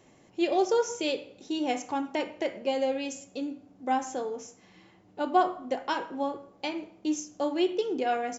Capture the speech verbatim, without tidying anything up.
he also said he has contacted galleries in Brussels about the artwork and is awaiting their